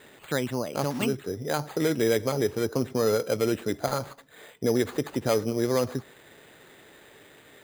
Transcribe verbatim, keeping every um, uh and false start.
straight away, absolutely. don't we? Absolutely, yeah, absolutely, like value. So it comes from our evolutionary past. You know, we have sixty thousand, we have around sixty